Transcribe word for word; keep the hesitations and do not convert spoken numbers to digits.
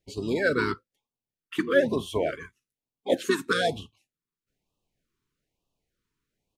brasileira que não é ilusória, é de verdade.